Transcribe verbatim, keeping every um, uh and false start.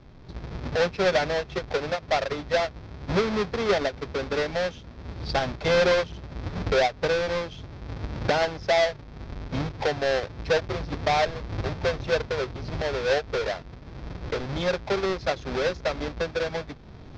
ocho de la noche, con una parrilla muy nutrida en la que tendremos zanqueros, teatreros, danza y como show principal un concierto bellísimo de ópera. El miércoles a su vez también tendremos